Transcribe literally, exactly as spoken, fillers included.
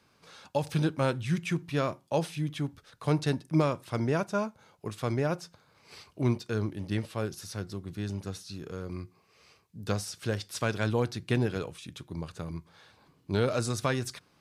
Oft findet man YouTube ja auf YouTube Content immer vermehrter und vermehrt. Und ähm, in dem Fall ist es halt so gewesen, dass die ähm, das vielleicht zwei, drei Leute generell auf YouTube gemacht haben. Ne? Also das war jetzt